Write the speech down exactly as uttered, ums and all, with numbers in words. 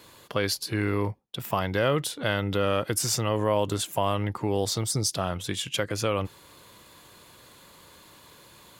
place to to find out. And uh, it's just an overall just fun, cool Simpsons time. So you should check us out on